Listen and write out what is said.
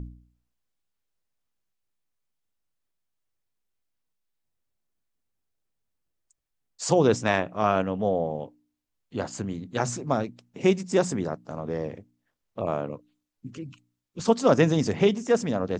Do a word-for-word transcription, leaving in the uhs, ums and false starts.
そうですね。あの、もう、休み、休、まあ、平日休みだったので、あの、げそっちのは全然いいんですよ。平日休みなので、